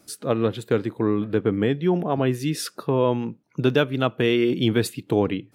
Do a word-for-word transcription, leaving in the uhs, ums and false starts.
al acestui articol de pe Medium a mai zis că dădea vina pe investitorii